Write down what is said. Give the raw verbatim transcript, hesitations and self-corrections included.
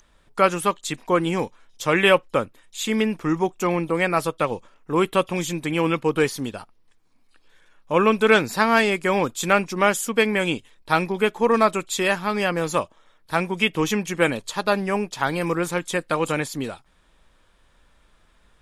국가주석 집권 이후 전례 없던 시민 불복종 운동에 나섰다고 로이터 통신 등이 오늘 보도했습니다. 언론들은 상하이의 경우 지난 주말 수백 명이 당국의 코로나 조치에 항의하면서 당국이 도심 주변에 차단용 장애물을 설치했다고 전했습니다.